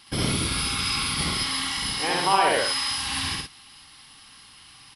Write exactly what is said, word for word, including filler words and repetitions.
And higher.